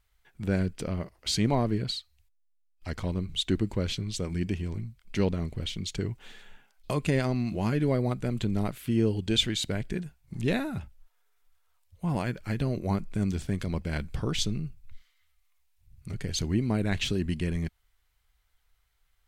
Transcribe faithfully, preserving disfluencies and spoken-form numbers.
that uh, seem obvious. I call them stupid questions that lead to healing. Drill down questions too. Okay, um, why do I want them to not feel disrespected? Yeah. Well, I, I don't want them to think I'm a bad person. Okay, so we might actually be getting